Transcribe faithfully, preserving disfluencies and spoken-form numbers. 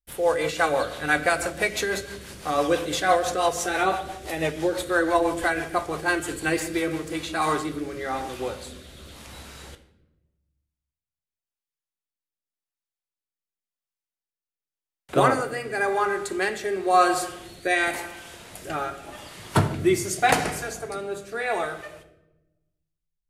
for a shower. And I've got some pictures uh, with the shower stall set up, and it works very well. We've tried it a couple of times. It's nice to be able to take showers even when you're out in the woods. One of the things that I wanted to mention was that uh, the suspension system on this trailer